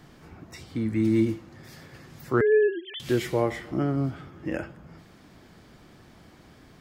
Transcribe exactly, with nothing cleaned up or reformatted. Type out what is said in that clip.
T V, fridge, dishwasher, uh, yeah.